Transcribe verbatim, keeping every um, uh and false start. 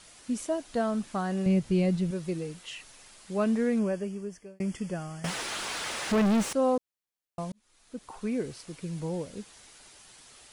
He sat down finally at the edge of a village, wondering whether he was going to die, when he saw the queerest looking boy.